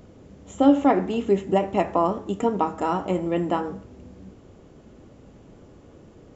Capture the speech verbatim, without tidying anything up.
Stir Fried Beef with Black Pepper Ikan Bakar and Rendang